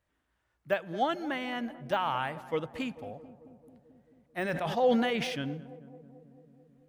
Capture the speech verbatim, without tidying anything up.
that one man die for the people, and that the whole nation